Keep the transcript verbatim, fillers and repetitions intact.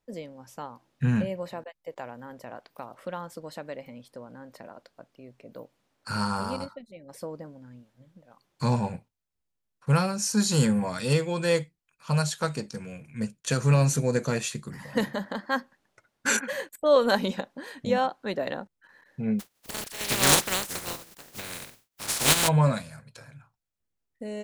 人はさ、うん。英語喋ってたらなんちゃらとか、フランス語喋れへん人はなんちゃらとかって言うけど、イギリあス人はそうでもないんよね。じゃあ、あ、うん。フランス人は英語で話しかけてもめっちゃフランス語で返してくるからね。そうなんや。いうん。や、みたいな。うん。いや、そのままなんや、みたいな。へ